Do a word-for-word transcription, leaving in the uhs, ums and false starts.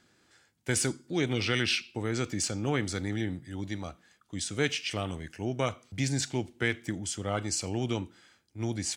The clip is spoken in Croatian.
te se ujedno želiš povezati sa novim zanimljivim ljudima koji su već članovi kluba, Biznis klub pet u suradnji sa Ludom nudi